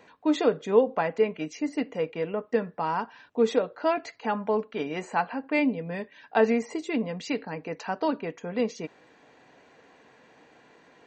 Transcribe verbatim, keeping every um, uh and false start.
Kusho Joe Biden ki chisi teke lopten pa kusho Kurt Campbell ki salhakpe nimu ari sichu nyamshi kanke chato ke chulin shi